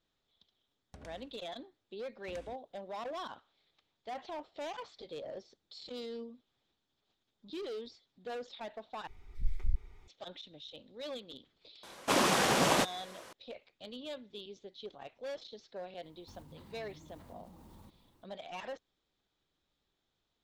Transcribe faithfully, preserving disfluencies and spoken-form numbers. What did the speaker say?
run again, be agreeable, and voila. That's how fast it is to use those type of files. Function machine, really neat. And pick any of these that you like. Let's just go ahead and do something very simple. I'm going to add a